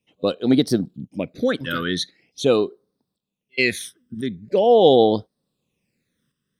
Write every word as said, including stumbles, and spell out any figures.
But when we get to my point, though, okay. is so if the goal